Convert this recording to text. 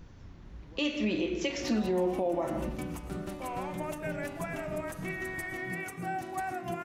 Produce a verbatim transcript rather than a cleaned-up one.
eight three eight, six two zero four one.